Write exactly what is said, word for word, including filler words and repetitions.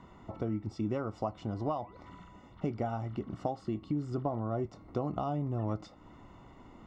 Up there you can see their reflection as well. Hey guy, getting falsely accused is a bummer, right? Don't I know it?